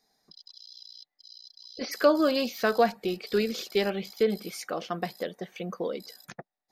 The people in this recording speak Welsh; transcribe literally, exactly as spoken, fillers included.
Ysgol ddwyieithog wledig dwy filltir o Ruthun ydy Ysgol Llanbedr Dyffryn Clwyd.